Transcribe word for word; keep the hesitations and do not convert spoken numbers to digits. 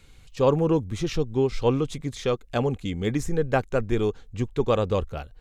চর্মরোগ বিশেষজ্ঞ, শল্যচিকিৎসক এমনকি মেডিসিনের ডাক্তারদেরও যুক্ত করা দরকার